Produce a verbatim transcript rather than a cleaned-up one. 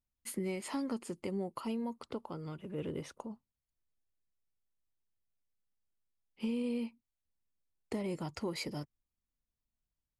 ですね。さんがつってもう開幕とかのレベルですか？ええー、誰が投手だ。